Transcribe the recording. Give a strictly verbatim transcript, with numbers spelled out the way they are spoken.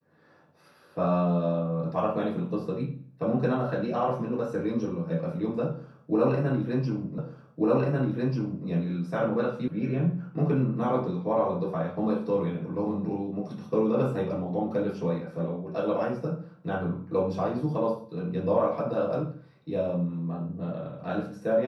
فاتعرفوا يعني في القصه دي، فممكن انا اخليه اعرف منه بس الرينج اللي هيبقى في اليوم ده. ولو لقينا ان الرينج ولو لقينا ان الرينج يعني السعر مبالغ فيه كبير، يعني ممكن نعرض الحوار على الدفعه، يعني هم يختاروا، يعني نقول لهم انتوا ممكن تختاروا ده بس هيبقى الموضوع مكلف شويه، فلو الاغلب عايز ده نعمله، لو مش عايزه خلاص يا ندور على حد اقل، يا ما نقلل في السعر.